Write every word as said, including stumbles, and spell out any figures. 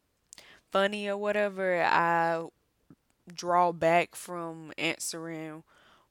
funny or whatever, I draw back from answering